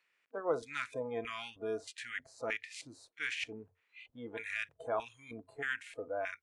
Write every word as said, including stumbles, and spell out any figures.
There was nothing in all this to excite suspicion, even had Calhoun cared for that.